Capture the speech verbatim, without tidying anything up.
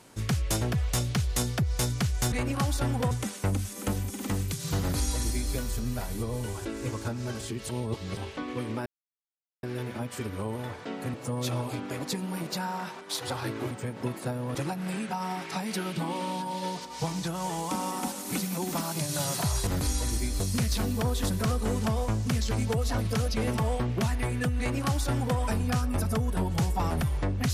给你好生活。把土地变成奶油，电话看满了是错误，我也买了你爱吃的肉，跟你左右一杯我敬回家，身上还不离却不在我这烂泥巴，抬着头望着我啊，已经有八年了吧。你也尝过雪山的骨头，你也睡过下雨的街头，我还没能给你好生活。哎呀，你咋走的魔法？